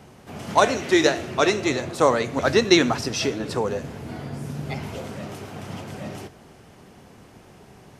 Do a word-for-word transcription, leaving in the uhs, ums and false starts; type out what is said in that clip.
I didn't do that. I didn't do that. Sorry. I didn't leave a massive shit in the toilet.